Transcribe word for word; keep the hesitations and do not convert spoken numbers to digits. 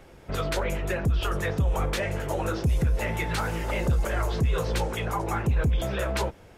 Just break, that's the shirt that's on my back. On the sneaker, tech it hot, and the barrel still smoking. All my enemies left broke.